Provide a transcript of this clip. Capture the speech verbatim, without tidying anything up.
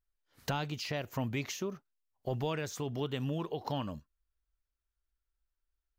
Tagit Sher från Bixur och Borgar Slobode Mur och honom.